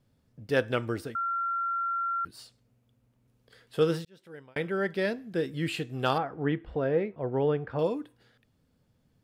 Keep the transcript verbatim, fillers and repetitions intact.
dead numbers that you use. So this is just a reminder again that you should not replay a rolling code.